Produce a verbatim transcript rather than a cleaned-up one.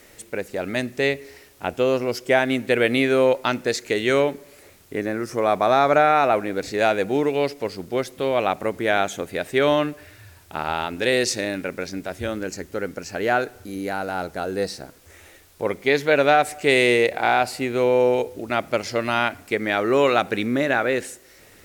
Especialmente a todos los que han intervenido antes que yo en el uso de la palabra, a la Universidad de Burgos, por supuesto, a la propia asociación, a Andrés en representación del sector empresarial y a la alcaldesa. Porque es verdad que ha sido una persona que me habló la primera vez